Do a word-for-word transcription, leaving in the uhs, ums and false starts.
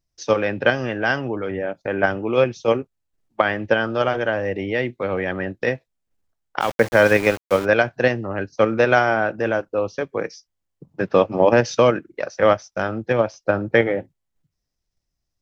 Sol entra en el ángulo ya, o sea, el ángulo del sol va entrando a la gradería y pues obviamente, a pesar de que el sol de las tres no es el sol de, la, de las doce, pues de todos modos es sol y hace bastante, bastante que